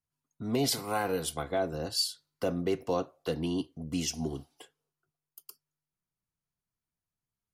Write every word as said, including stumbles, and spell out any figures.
Més rares vegades també pot tenir bismut.